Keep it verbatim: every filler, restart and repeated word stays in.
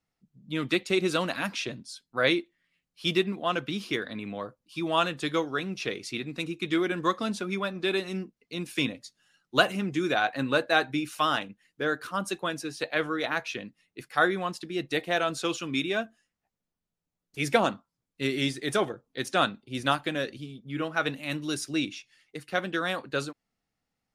you know, dictate his own actions, right? He didn't want to be here anymore. He wanted to go ring chase. He didn't think he could do it in Brooklyn, so he went and did it in, in Phoenix. Let him do that and let that be fine. There are consequences to every action. If Kyrie wants to be a dickhead on social media, he's gone. He's, it's over. It's done. He's not going to, he, you don't have an endless leash. If Kevin Durant doesn't